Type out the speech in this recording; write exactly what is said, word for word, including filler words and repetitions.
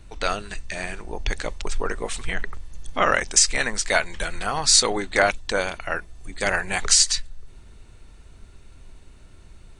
done, and we'll pick up with where to go from here. Alright, the scanning's gotten done now, so we've got uh, our we've got our next